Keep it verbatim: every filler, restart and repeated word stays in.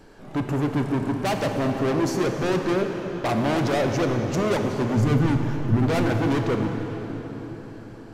Tukipata kompromisi pote pamoja juu ya kusaidia hivi ndani ya vile yetu.